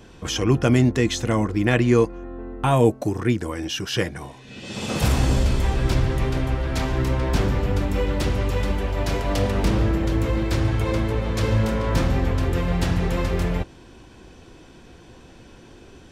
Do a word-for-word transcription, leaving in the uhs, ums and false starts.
absolutamente extraordinario ha ocurrido en su seno.